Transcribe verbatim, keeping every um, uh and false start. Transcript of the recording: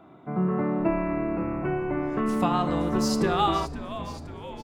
Follow the star.